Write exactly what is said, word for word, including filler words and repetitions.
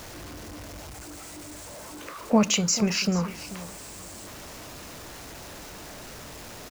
очень смешно